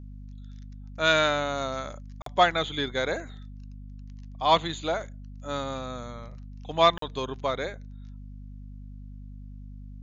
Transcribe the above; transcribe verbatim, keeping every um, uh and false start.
அப்பா என்ன சொல்லியிருக்காரு, ஆஃபீஸில் குமார்னு ஒருத்தர் இருப்பார்,